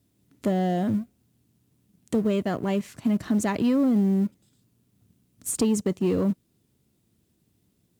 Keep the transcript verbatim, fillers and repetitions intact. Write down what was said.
the the way that life kind of comes at you and stays with you.